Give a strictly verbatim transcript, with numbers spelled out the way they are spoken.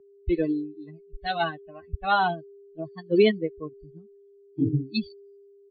pero el, estaba, estaba, estaba trabajando bien deportes, ¿no? Uh-huh. Y